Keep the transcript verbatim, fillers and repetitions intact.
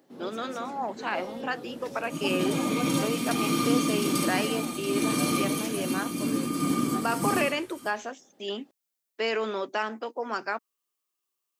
No, no, no, o sea, es un ratico para que él lógicamente se distraiga, estire las piernas y demás. porque Va a correr en tu casa, sí, pero no tanto como acá.